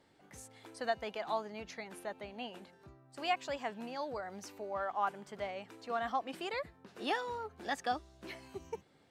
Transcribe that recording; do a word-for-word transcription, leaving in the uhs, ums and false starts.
so that they get all the nutrients that they need. So we actually have mealworms for Autumn today. Do you want to help me feed her? Yo, let's go.